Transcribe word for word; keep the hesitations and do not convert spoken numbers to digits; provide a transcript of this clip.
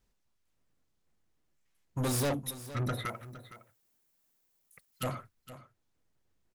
بالظبط، عندك حق. صح.